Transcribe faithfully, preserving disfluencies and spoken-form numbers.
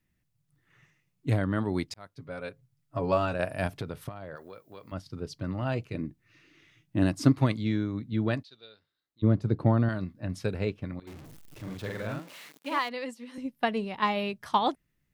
Yeah, I remember we talked about it a lot after the fire. What what must have this been like? And and at some point you you went to the you went to the corner and, and said, "Hey, can we can we check it out?" Yeah, and it was really funny. I called